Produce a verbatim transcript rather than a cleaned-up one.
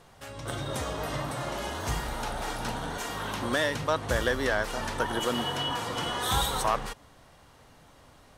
मैं एक बार पहले भी आया था, तकरीबन सात